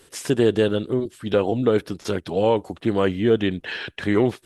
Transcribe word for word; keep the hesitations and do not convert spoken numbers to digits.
der, der dann irgendwie da rumläuft und sagt, oh, guck dir mal hier den Triumph